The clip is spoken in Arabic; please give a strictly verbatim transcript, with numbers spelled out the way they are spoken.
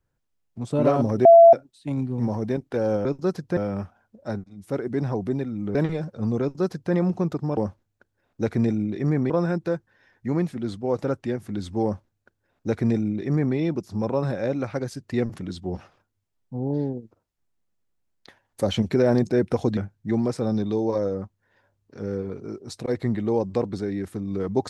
لا مصارعة، ما هو دي بوكسينج و... ما هو دي انت الرياضات التانية، الفرق بينها وبين الثانية ان الرياضات التانية ممكن تتمرن، لكن الام ام اي بتتمرنها انت يومين في الاسبوع، ثلاث ايام في الاسبوع، لكن الام ام اي بتتمرنها اقل حاجة ست ايام في الاسبوع. اوه. فعشان كده يعني انت ايه بتاخد يوم مثلا اللي هو سترايكنج اللي هو الضرب زي في البوكس،